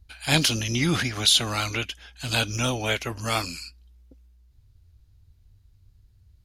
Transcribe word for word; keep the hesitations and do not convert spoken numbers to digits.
Anthony knew he was surrounded and had nowhere to run.